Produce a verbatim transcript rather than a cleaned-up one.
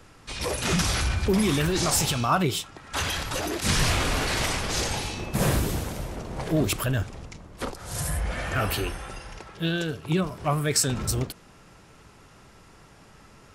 Ungelevelt nach sicher madig. Oh, ich brenne. Okay. Äh, hier, Waffe wechseln. So.